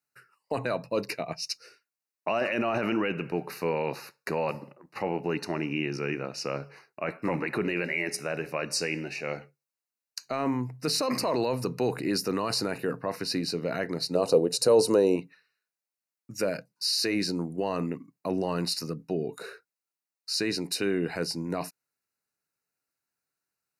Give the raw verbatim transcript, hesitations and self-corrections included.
on our podcast. I and I haven't read the book for, God, probably twenty years either, so I probably mm. couldn't even answer that if I'd seen the show. Um, the subtitle of the book is The Nice and Accurate Prophecies of Agnes Nutter, which tells me that season one aligns to the book. Season two has nothing.